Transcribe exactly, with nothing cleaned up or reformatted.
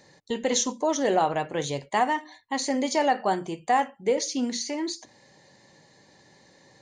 El pressupost de l'obra projectada ascendeix a la quantitat de cinc-cents trenta-cinc mil euros.